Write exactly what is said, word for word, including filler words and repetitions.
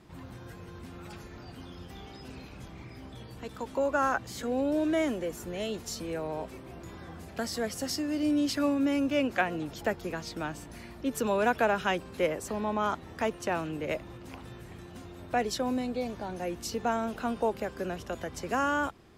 はい、ここが正面ですね。一応私は久しぶりに正面玄関に来た気がします。いつも裏から入ってそのまま帰っちゃうんで、やっぱり正面玄関が一番観光客の人たちが